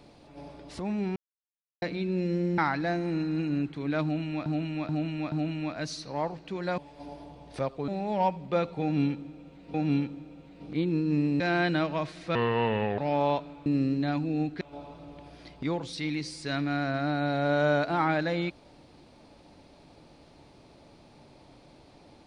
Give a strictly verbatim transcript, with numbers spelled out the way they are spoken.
ثم إن أعلنت لهم وهم وهم وهم وأسررت لهم فقلوا ربكم إن كان غفارا إنه كان يرسل السماء عليكم